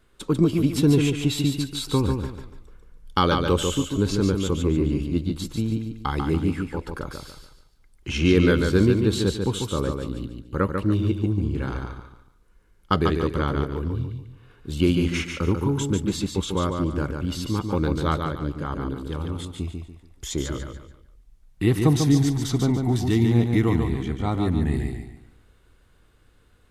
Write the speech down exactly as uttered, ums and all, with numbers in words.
od nich více než tisíc sto let. Ale dosud neseme v sobě jejich dědictví a jejich odkaz. Žijeme v zemi, kde se po staletí pro knihy umírá. A byli to právě oni, z jejichž rukou jsme kdysi posvátný dar písma, onen základní kámen vzdělanosti, přijali. Je v tom svým způsobem kus dějinné ironie, že právě my,